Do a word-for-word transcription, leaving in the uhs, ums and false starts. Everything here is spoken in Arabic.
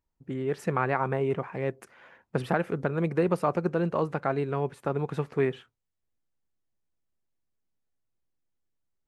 بيرسم عليه عماير وحاجات. بس مش عارف البرنامج ده ايه، بس اعتقد ده اللي انت قصدك عليه، اللي هو بيستخدمه كسوفت وير.